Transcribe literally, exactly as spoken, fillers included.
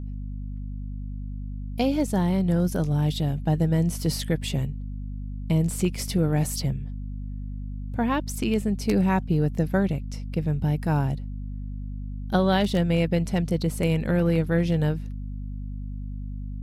Ahaziah knows Elijah by the men's description and seeks to arrest him. Perhaps he isn't too happy with the verdict given by God. Elijah may have been tempted to say an earlier version of